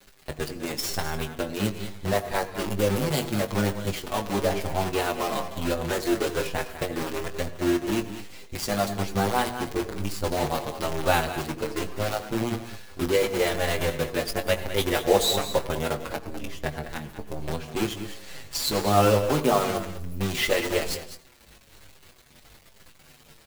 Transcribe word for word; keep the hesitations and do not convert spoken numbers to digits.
hát az idén számítani, meg hát ugye mindenkinek van egy kis aggódás a hangjában, aki a mezőgazdaság fejlődésben töltik, hiszen azt most már látjuk, hogy visszavonhatatlanul változik az éghajlatunk, ugye egyre melegebbek lesznek, meg egyre hosszabbak a nyarak, hát úristen, hát hány fokon most is. Szóval hogyan viseljük ezt